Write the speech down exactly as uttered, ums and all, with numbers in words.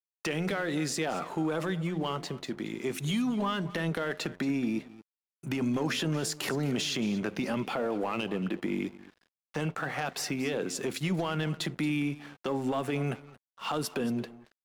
Dengar is, yeah, whoever you want him to be. If you want Dengar to be the emotionless killing machine that the Empire wanted him to be, then perhaps he is. If you want him to be the loving husband